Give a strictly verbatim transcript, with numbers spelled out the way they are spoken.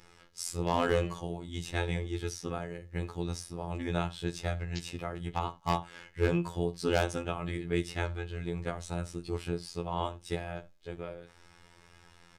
死亡人口一千零一十四万人，人口的死亡率呢是千分之七点一八啊，人口自然增长率为千分之零点三四，就是死亡减这个